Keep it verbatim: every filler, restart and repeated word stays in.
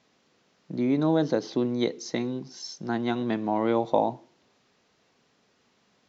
do you know where is Sun Yat Sen Nanyang Memorial Hall